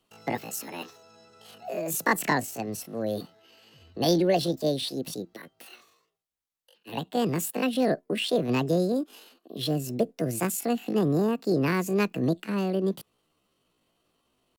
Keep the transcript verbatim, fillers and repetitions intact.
Profesore, spackal jsem svůj nejdůležitější případ. Reke nastražil uši v naději, že z bytu zaslechne nějaký náznak Mikaeliny.